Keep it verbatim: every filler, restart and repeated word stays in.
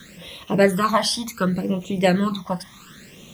à base d'arachide, comme par exemple l'huile d'amande ou quoi que ce soit.